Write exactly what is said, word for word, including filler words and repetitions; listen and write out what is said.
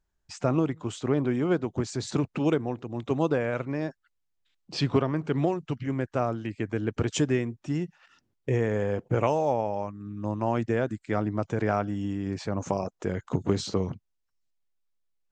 stanno ricostruendo. Io vedo queste strutture molto molto moderne, sicuramente molto più metalliche delle precedenti, eh, però non ho idea di quali materiali siano fatte, ecco questo.